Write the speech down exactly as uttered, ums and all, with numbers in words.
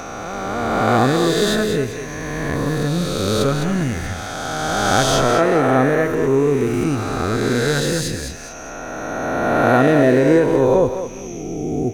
সকালে গ্রামের এক